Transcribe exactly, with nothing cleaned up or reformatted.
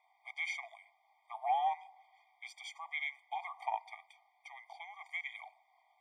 Additionally, the wrong is distributing other content to include a video